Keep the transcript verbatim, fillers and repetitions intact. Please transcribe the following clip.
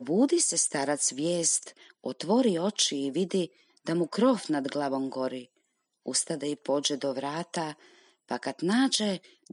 Budi se, starac vijest, otvori oči i vidi da mu krov nad glavom gori. Ustade i pođe do vrata, pa kad nađe